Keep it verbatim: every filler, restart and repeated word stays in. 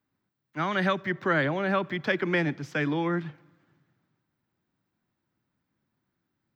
I want to help you pray. I want to help you take a minute to say, Lord,